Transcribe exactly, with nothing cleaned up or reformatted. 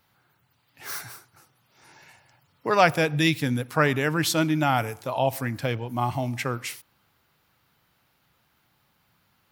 We're like that deacon that prayed every Sunday night at the offering table at my home church.